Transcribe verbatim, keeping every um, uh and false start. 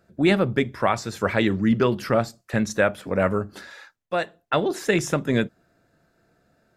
We have a big process for how you rebuild trust, ten steps, whatever. But I will say something that